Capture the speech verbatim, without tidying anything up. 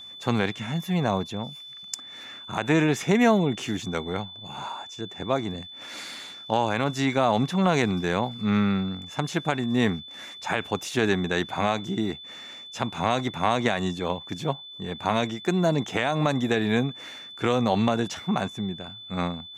저는 왜 이렇게 한숨이 나오죠? 아들을 세 명을 키우신다고요? 와, 진짜 대박이네. 어, 에너지가 엄청나겠는데요. 음, 삼칠팔이 님, 잘 버티셔야 됩니다. 이 방학이, 참 방학이 방학이 아니죠. 그죠? 예, 방학이 끝나는 개학만 기다리는 그런 엄마들 참 많습니다. 어.